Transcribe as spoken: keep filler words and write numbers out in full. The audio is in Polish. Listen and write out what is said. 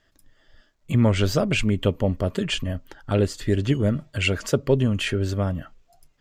I może zabrzmi to pompatycznie, ale stwierdziłem, że chcę podjąć się wyzwania.